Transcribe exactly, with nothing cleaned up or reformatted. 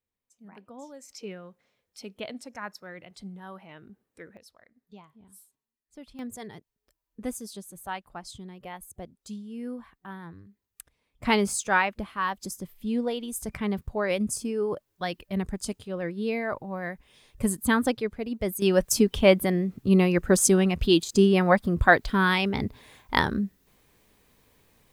You know, right. The goal is to to get into God's word and to know him through his word. Yes. Yeah. So Tamsen, uh, this is just a side question, I guess, but do you um, kind of strive to have just a few ladies to kind of pour into, like in a particular year, or because it sounds like you're pretty busy with two kids and, you know, you're pursuing a P H D and working part-time and um